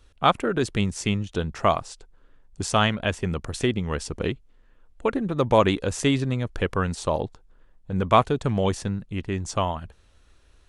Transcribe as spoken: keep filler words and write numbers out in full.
After it has been singed and trussed, the same as in the preceding recipe, put into the body a seasoning of pepper and salt, and the butter to moisten it inside.